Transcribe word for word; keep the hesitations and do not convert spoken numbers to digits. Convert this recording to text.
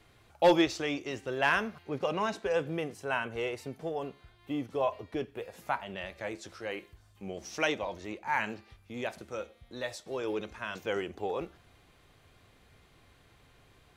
Obviously is the lamb. We've got a nice bit of minced lamb here. It's important that you've got a good bit of fat in there, okay, to create more flavour, obviously, and you have to put less oil in a pan, very important.